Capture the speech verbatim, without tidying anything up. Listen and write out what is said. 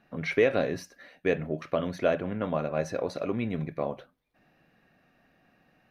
und schwerer ist, werden Hochspannungsleitungen normalerweise aus Aluminium gebaut.